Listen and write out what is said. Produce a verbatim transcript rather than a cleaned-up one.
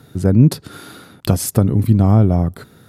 präsent, dass es dann irgendwie nahe lag.